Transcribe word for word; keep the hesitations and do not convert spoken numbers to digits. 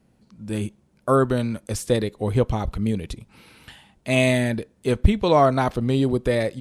the urban aesthetic or hip hop community. And if people are not familiar with that,